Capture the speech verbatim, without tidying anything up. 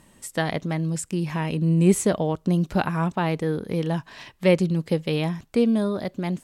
Så at man måske har en nisseordning på arbejdet, eller hvad det nu kan være. Det med, at man